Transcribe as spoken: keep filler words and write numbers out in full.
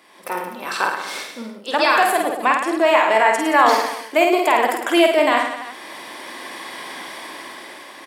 กันเนี่ยค่ะแล้วมันก็สนุกมากขึ้นด้วยอ่ะเวลาที่เราเล่นด้วยกันแล้วก็เครียดด้วยนะ